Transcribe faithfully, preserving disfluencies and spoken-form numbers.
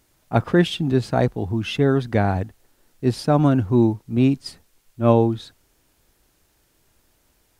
A Christian disciple who shares God is someone who meets, knows,